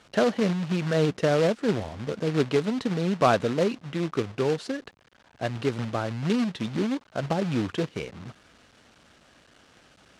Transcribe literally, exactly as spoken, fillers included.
Tell him he may tell everyone that they were given to me by the late Duke of Dorset, and given by me to you, and by you to him."